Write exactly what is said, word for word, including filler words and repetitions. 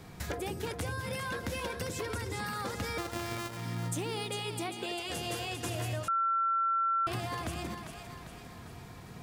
देखे चोरियों के दुश्मन छेड़े झटे